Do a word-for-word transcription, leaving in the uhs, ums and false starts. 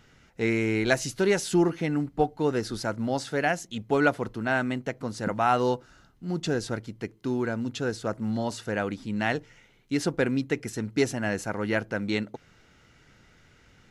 Eh, las historias surgen un poco de sus atmósferas y Puebla afortunadamente ha conservado mucho de su arquitectura, mucho de su atmósfera original y eso permite que se empiecen a desarrollar también